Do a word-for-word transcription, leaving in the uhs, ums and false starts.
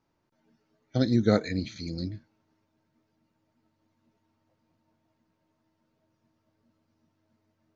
Haven't you got any feeling?